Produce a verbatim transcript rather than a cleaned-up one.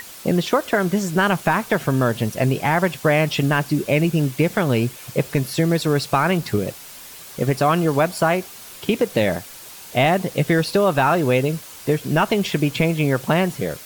In the short term, this is not a factor for merchants, and the average brand should not do anything differently if consumers are responding to it. If it's on your website, keep it there. And if you're still evaluating, there's nothing should be changing your plans here.